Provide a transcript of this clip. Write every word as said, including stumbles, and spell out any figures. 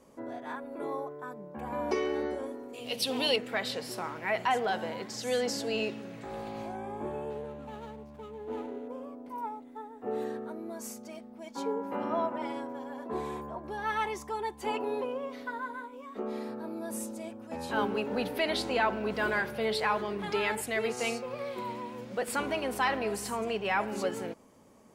But I know I got a good thing. It's a really precious song. I, I love it. It's really sweet. I must stick with you forever. Nobody's gonna take me higher. I must stick with you. Um, we, we'd finished the album. We'd done our finished album dance and everything. But something inside of me was telling me the album wasn't